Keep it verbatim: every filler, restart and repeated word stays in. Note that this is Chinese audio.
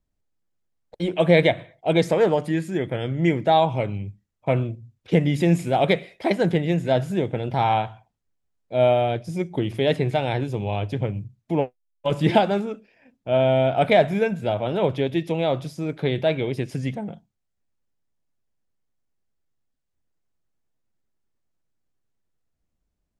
一 OK OK OK，所谓的逻辑是有可能没有到很很偏离现实啊。OK，它还是很偏离现实啊，就是有可能它呃就是鬼飞在天上啊，还是什么啊就很不逻逻辑啊。但是呃 OK 啊，就这样子啊。反正我觉得最重要就是可以带给我一些刺激感啊。